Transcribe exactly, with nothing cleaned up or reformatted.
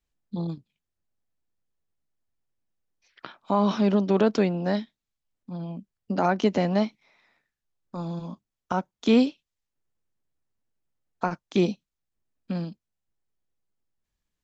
음. 아, 이런 노래도 있네. 음, 낙이 되네. 어, 악기, 악기. 음,